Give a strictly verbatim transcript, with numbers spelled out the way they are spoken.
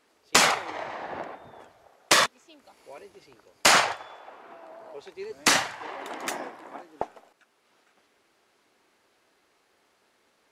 cuarenta y cinco. cuarenta y cinco. José tiene... cuarenta y cinco.